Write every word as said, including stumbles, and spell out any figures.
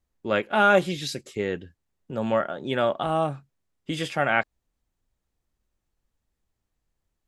like, ah, he's just a kid. No more, you know, ah, uh, he's just trying to act.